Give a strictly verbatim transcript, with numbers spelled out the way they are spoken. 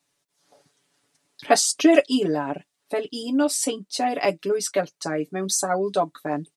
Rhestrir Ilar fel un o seintiau'r Eglwys Geltaidd mewn sawl dogfen.